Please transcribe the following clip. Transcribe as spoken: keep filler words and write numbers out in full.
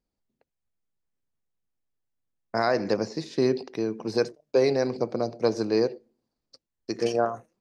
Ah, ele deve assistir, porque o Cruzeiro tá bem, né, no Campeonato Brasileiro. Se ganhar